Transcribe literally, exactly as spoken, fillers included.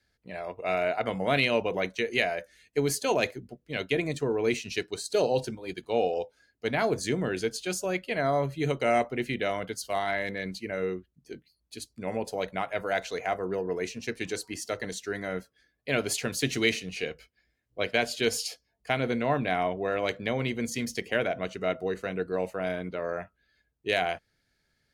you know, uh, I'm a millennial, but like, yeah, it was still like, you know, getting into a relationship was still ultimately the goal. But now with Zoomers, it's just like, you know, if you hook up, but if you don't, it's fine. And, you know, just normal to like not ever actually have a real relationship, to just be stuck in a string of, you know, this term situationship. Like, that's just kind of the norm now, where like no one even seems to care that much about boyfriend or girlfriend or, yeah.